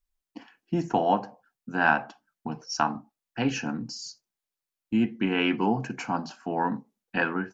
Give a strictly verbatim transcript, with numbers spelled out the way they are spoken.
He thought that with some patience he'd be able to transform everything.